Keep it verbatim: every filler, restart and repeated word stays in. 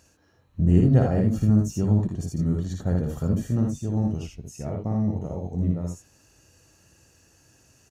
Neben der Eigenfinanzierung gibt es die Möglichkeit der Fremdfinanzierung durch Spezialbanken oder auch Universitäten.